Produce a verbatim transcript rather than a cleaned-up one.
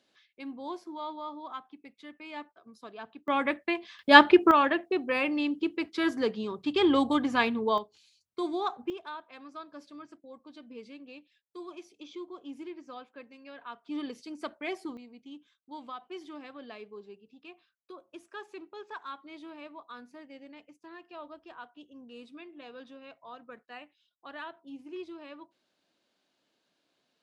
Emboss हुआ हुआ हो आपकी पिक्चर पे या सॉरी आपकी प्रोडक्ट पे या आपकी प्रोडक्ट पे ब्रांड नेम की पिक्चर्स लगी हो, ठीक है, लोगो डिजाइन हुआ हो, तो वो भी आप Amazon कस्टमर सपोर्ट को जब भेजेंगे तो वो इस इशू को इजीली रिजॉल्व कर देंगे और आपकी जो लिस्टिंग सप्रेस हुई हुई थी वो वापस जो है वो लाइव हो जाएगी, ठीक है। तो इसका सिंपल सा आपने जो है वो आंसर दे देना है। इस तरह क्या होगा कि आपकी इंगेजमेंट लेवल जो है और बढ़ता है और आप इजीली जो है वो